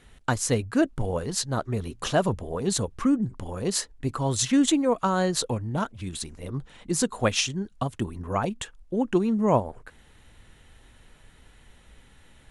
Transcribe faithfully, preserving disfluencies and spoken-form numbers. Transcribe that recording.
I say good boys, not merely clever boys or prudent boys, because using your eyes or not using them is a question of doing right or doing wrong.